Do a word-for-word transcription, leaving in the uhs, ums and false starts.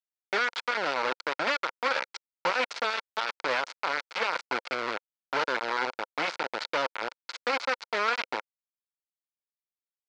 Your journalist will never quit. Bite-sized podcasts are just what you need. Whether you're into recent discoveries, space exploration,